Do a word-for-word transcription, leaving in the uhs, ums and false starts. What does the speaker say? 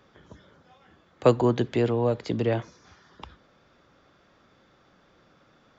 погода первого октября